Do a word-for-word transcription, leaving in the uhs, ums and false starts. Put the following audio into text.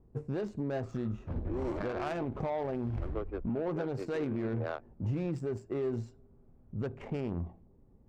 this message that I am calling more than a Savior, Jesus is the King.